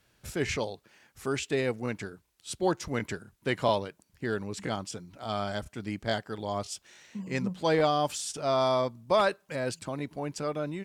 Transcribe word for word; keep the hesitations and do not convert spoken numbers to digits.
Official first day of winter, sports winter, they call it here in Wisconsin, uh, after the Packer loss mm-hmm. in the playoffs. Uh, but as Tony points out on YouTube,